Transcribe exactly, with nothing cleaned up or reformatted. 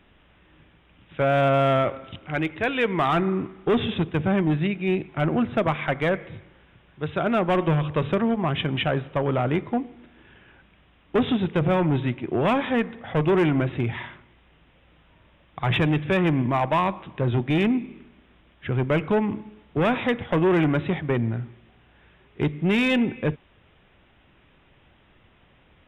فهنتكلم عن أسس التفاهم الزيجي، هنقول سبع حاجات بس أنا برضو هختصرهم عشان مش عايز أطول عليكم. أسس التفاهم الزيجي: واحد، حضور المسيح عشان نتفاهم مع بعض كزوجين، مش واخد بالكم؟ واحد، حضور المسيح بيننا. اتنين،